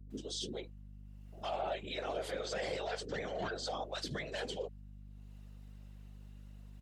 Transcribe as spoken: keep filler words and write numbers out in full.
which was sweet. Uh, you know, if it was like, hey, let's bring horns on, let's bring that's what